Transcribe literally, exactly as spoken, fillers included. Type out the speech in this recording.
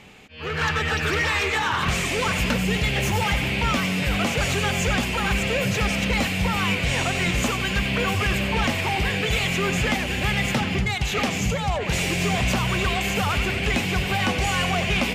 Remember the creator. What's missing in this life of mine? I search and I search, but I still just can't find. I need something to fill this black hole. The answer is there, and it's knocking at your soul. It's all time we all start to think about why we're here.